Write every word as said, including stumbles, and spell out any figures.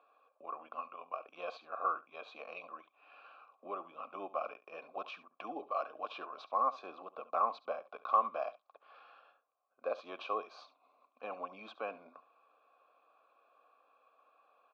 What are we going to do about it? Yes, you're hurt. Yes, you're angry. What are we going to do about it? And what you do about it, what your response is, what the bounce back, the comeback, that's your choice. And when you spend